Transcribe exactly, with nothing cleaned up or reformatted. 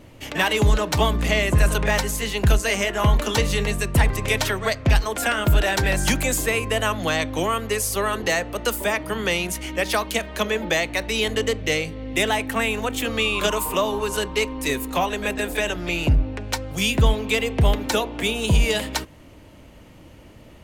Now they wanna bump heads, that's a bad decision, cause a head-on collision is the type to get your wreck. Got no time for that mess. You can say that I'm whack, or I'm this, or I'm that, but the fact remains that y'all kept coming back at the end of the day. They like, Clay, what you mean? Cause the flow is addictive, call it methamphetamine. We gon' get it pumped up in here.